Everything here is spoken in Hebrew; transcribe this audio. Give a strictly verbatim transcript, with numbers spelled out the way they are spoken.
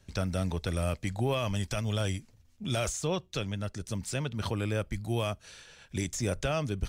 ניתן דנגות על הפיגוע, מה ניתן אולי לעשות על מנת לצמצם את מחוללי הפיגוע ליציאתם,